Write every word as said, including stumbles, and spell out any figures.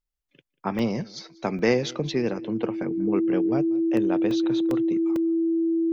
A més, també és considerat un trofeu molt preuat en la pesca esportiva.